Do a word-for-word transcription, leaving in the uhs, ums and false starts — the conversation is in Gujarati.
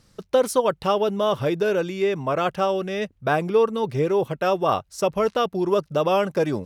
સત્તરસો અઠ્ઠાવનમાં હૈદર અલીએ મરાઠાઓને બેંગ્લોરનો ઘેરો હટાવવા સફળતાપૂર્વક દબાણ કર્યું.